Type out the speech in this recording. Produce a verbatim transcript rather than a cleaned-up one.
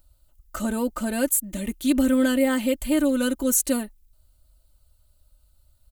खरोखरच धडकी भरवणारे आहेत हे रोलरकोस्टर.